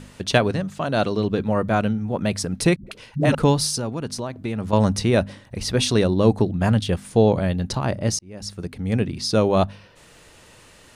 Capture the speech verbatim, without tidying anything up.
chat with him, find out a little bit more about him, what makes him tick, and of course uh, what it's like being a volunteer, especially a local manager for an entire S E S for the community. So uh,